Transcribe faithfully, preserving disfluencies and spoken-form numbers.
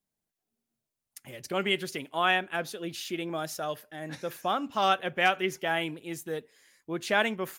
Yeah, it's going to be interesting. I am absolutely shitting myself. And the fun part about this game is that we were chatting before